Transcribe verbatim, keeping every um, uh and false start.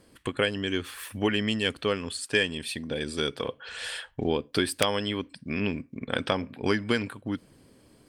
по крайней мере, в более-менее актуальном состоянии всегда из-за этого. Вот. То есть там они вот, ну, там Lightbane какую-то